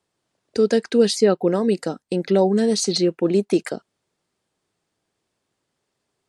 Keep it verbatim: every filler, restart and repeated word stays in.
Tota actuació econòmica inclou una decisió política.